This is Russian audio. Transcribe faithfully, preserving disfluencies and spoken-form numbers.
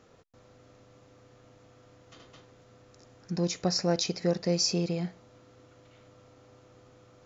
дочь посла четвертая серия